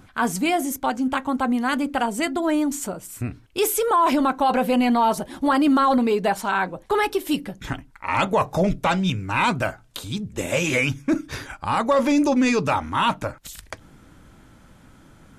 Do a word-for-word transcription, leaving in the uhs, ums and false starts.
Às vezes podem estar contaminadas e trazer doenças. Hum. E se morre uma cobra venenosa, um animal no meio dessa água? Como é que fica? Água contaminada? Que ideia, hein? A água vem do meio da mata.